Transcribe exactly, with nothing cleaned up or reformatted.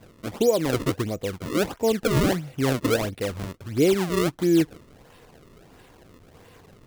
huomiokykymatonta uskontoa, jonka jälkeen hän jengiytyy.